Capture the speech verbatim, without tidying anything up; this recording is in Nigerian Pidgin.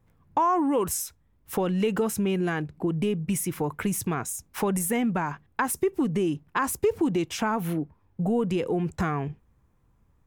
All roads for Lagos mainland go dey busy for Christmas for December as people dey as people dey travel go their hometown.